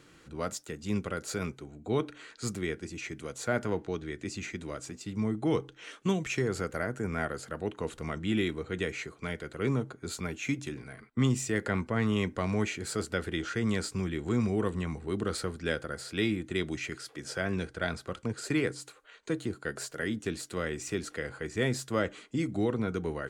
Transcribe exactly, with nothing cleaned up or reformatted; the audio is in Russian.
двадцать один процент в год с две тысячи двадцатого по две тысячи двадцать седьмой год, но общие затраты на разработку автомобилей, выходящих на этот рынок, значительны. Миссия компании – помочь, создав решение с нулевым уровнем выбросов для отраслей, требующих специальных транспортных средств, таких как строительство, сельское хозяйство и горнодобывающие